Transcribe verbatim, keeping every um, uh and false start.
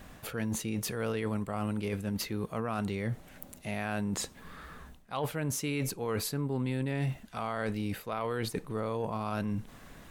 Alpharin seeds earlier when Bronwyn gave them to Arondir. And Alpharin seeds or Simbelmune are the flowers that grow on